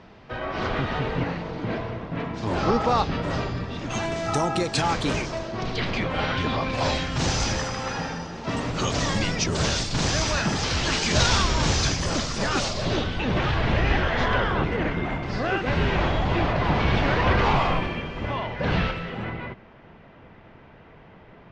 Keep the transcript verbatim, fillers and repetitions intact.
Group up. Don't get cocky. Give up. Meet your end.